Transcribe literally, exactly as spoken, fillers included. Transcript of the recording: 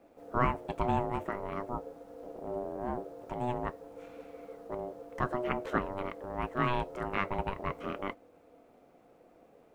เพราะว่าเป็นตะเลียงให้ฟังนะครับพวกตะเลียงแบบมันก็ค่อนข้างถอยเหมือนกันนะไม่ค่อยทำงานไปแบบแบบแผนนะ